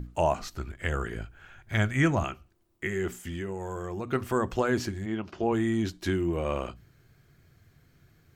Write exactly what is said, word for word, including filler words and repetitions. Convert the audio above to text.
Austin area. And Elon, if you're looking for a place and you need employees to uh,